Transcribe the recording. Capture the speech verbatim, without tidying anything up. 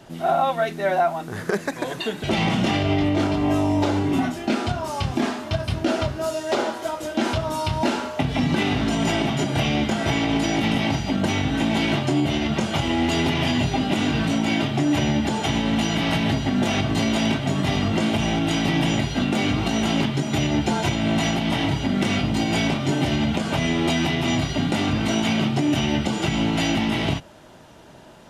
Oh, right there, that one.